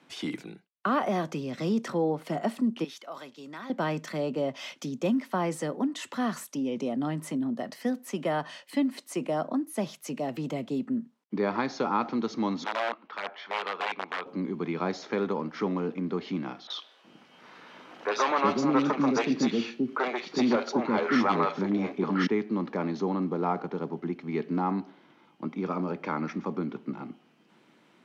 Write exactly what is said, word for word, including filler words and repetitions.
Archiven. A R D Retro veröffentlicht Originalbeiträge, die Denkweise und Sprachstil der neunzehnhundertvierziger, fünfziger und sechziger wiedergeben. Der heiße Atem des Monsun treibt schwere Regenwolken über die Reisfelder und Dschungel Indochinas. Der Sommer neunzehnhundertfünfundsechzig kündigt sich als unheilschwanger für die in ihren Städten und Garnisonen belagerte Republik Vietnam und ihre amerikanischen Verbündeten an.